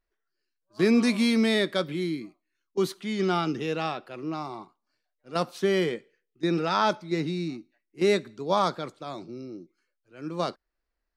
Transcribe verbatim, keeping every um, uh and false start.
जिंदगी में कभी उसकी ना अंधेरा करना, रब से दिन रात यही एक दुआ करता हूँ। रंडवा